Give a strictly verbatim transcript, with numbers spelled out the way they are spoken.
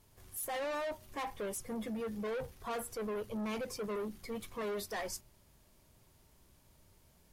Several factors contribute both positively and negatively to each player's dice.